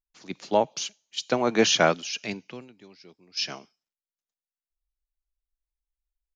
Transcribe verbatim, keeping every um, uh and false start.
flip-flops estão agachados em torno de um jogo no chão.